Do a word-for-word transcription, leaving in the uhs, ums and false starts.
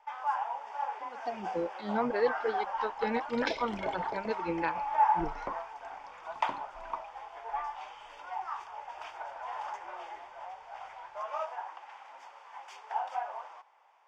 Por lo tanto, el nombre del proyecto tiene una connotación de brindar luz.